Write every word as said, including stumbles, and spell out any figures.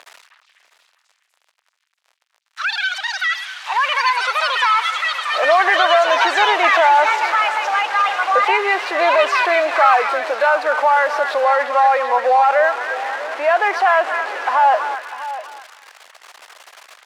In order to run the Kazidity test, it's easiest to do those stream side since it does require such a large volume of water. The other test has